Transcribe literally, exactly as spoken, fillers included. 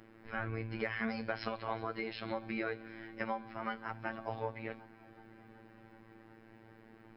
فرمایید دیگه همه بساط آماده شما بیاید، امام فرمان اول آقا بیاد.